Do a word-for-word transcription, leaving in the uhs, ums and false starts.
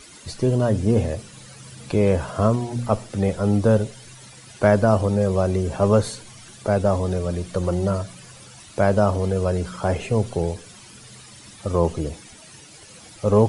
इस्तिग़ना ये है कि हम अपने अंदर पैदा होने वाली हवस, पैदा होने वाली तमन्ना, पैदा होने वाली ख्वाहिशों को रोक लें। रोक